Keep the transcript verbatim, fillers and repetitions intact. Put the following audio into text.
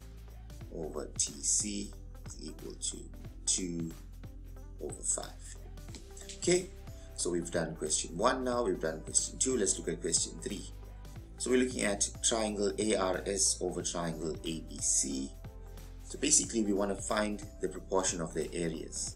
over T C is equal to two over five. Okay, so we've done question one now, we've done question two. Let's look at question three. So we're looking at triangle A R S over triangle A B C. So basically we want to find the proportion of their areas.